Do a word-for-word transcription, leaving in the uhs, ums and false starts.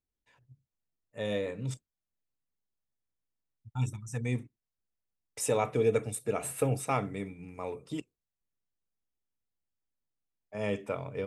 É, não sei, mas é meio, sei lá, teoria da conspiração, sabe? Meio maluquice. É, então,